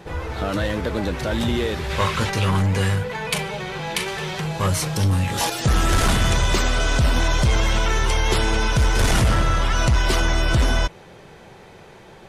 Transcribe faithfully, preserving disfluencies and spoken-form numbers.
ஆனா என்கிட்ட கொஞ்சம் தள்ளியே இருக்கு. பக்கத்துல வந்த பசுமாயிடும்.